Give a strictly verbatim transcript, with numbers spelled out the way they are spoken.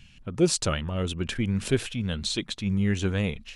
At this time I was between fifteen and sixteen years of age.